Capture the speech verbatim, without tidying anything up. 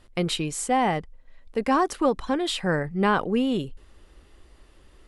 And she said, "The gods will punish her, not we."